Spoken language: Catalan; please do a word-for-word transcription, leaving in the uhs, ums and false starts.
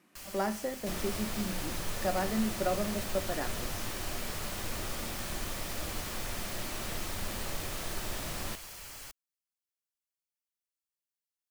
La plaça també té tingut, cavaden i proven les paperades.